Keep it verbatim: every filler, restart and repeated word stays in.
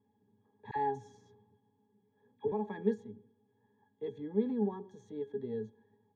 pass. But what if I'm missing? If you really want to see if it is,